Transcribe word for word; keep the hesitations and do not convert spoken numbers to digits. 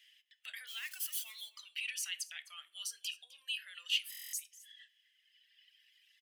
But her lack of a formal computer science background wasn't the only hurdle she faced.